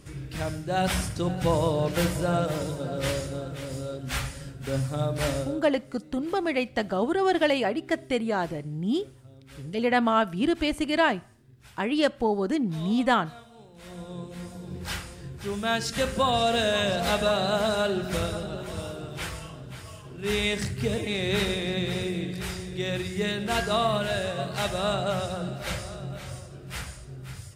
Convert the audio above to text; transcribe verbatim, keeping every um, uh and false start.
உங்களுக்கு துன்பமிழைத்த கௌரவர்களை அழிக்கத் தெரியாத நீ எங்களிடமா வீறு பேசுகிறாய்? அழியப் போவது நீதான்.